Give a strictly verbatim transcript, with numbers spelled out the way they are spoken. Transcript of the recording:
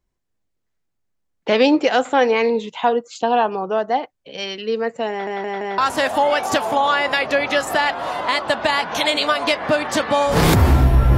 طب انتي اصلا يعني مش بتحاولي تشتغلي على الموضوع ده إيه ليه مثلا؟ Ask her forwards to fly and they do just that at the back. Can anyone get boot to ball?